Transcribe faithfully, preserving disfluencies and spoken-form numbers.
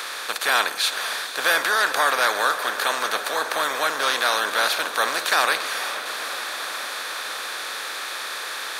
of counties. The Van Buren part of that work would come with a four point one million dollars investment from the county